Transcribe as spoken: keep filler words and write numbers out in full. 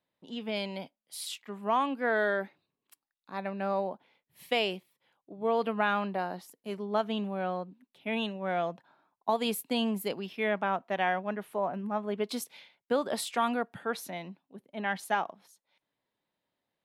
even stronger, I don't know, faith, world around us, a loving world, caring world, all these things that we hear about that are wonderful and lovely, but just build a stronger person within ourselves.